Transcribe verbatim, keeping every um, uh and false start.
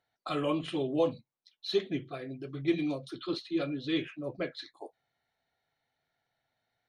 Alonso won, signifying the beginning of the Christianization of Mexico.